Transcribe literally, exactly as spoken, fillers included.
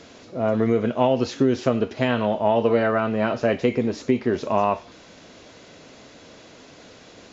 uh, removing all the screws from the panel all the way around the outside, taking the speakers off.